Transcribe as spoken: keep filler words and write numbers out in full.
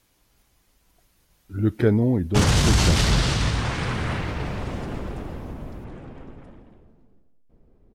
Le canon est donc éteint.